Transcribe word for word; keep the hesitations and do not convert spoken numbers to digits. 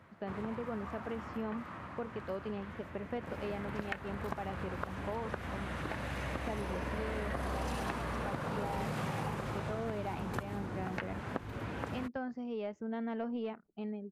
constantemente con esa presión porque todo tenía que ser perfecto. Ella no tenía tiempo para hacer otras cosas, como salir de fiesta, pasear, que todo era entreno, entreno, entreno. Entonces ella hace una analogía en el